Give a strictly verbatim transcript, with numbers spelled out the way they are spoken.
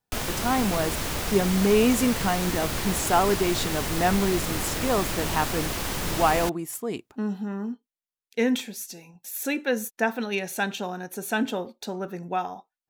The time was the amazing kind of consolidation of memories and skills that happen while we sleep. Mm-hmm. Interesting. Sleep is definitely essential, and it's essential to living well.